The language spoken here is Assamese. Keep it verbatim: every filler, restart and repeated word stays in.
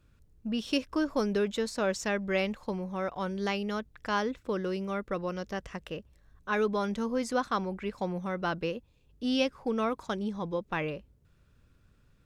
বিশেষকৈ সৌন্দৰ্য্যচৰ্চাৰ ব্ৰেণ্ডসমূহৰ অনলাইনত কাল্ট ফলোয়িঙৰ প্ৰৱণতা থাকে আৰু বন্ধ হৈ যোৱা সামগ্ৰীসমূহৰ বাবে ই এক সোণৰ খনি হ'ব পাৰে।